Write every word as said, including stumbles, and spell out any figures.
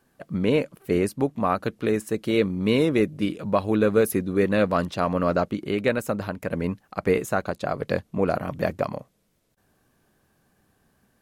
මේ Facebook Marketplace එකේ මේ වෙද්දී බහුලව සිදුවෙන වංචා මොනවද අපි ඒ ගැන සඳහන් කරමින් අපේ සාකච්ඡාවට මූලාරම්භයක් ගමු.